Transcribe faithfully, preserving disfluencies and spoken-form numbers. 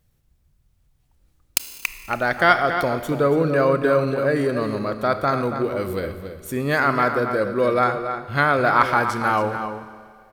Aɖaka etɔ̃ tu ɖe wo nɔewo ɖe ŋu eye nɔnɔmetata nogo eve si nye amadede blɔ la hã le axadzi na wo.